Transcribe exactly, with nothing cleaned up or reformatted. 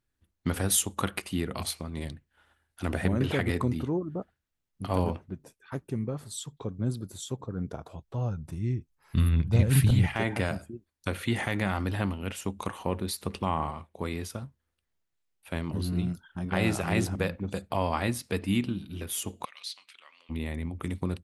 ما فيهاش سكر كتير اصلا يعني. انا ما هو بحب انت الحاجات دي. بالكنترول بقى، انت بت اه. بتتحكم بقى في السكر، نسبة السكر انت هتحطها قد ايه، أمم، ده انت في اللي بتتحكم حاجة. فيه. طب في حاجة اعملها من غير سكر خالص تطلع كويسة؟ فاهم قصدي؟ امم حاجة عايز عايز اعملها ب... من غير ب... سكر. اه عايز بديل للسكر اصلا في العموم، يعني ممكن يكون